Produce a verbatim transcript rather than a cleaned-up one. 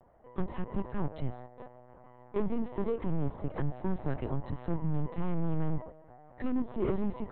und hat behauptet, indem sie regelmäßig an Vorsorgeuntersuchungen teilnehmen, können sie ihr Risiko